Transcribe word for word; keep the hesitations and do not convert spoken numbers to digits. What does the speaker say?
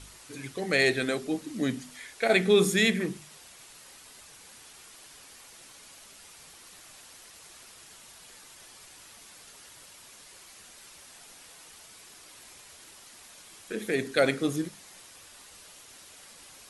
de comédia, né? Eu curto muito. Cara, inclusive, perfeito, cara. Inclusive,